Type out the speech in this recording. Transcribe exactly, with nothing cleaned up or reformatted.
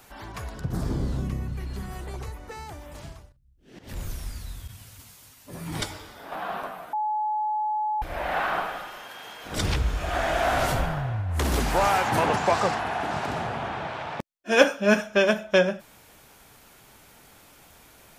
Surprise, motherfucker.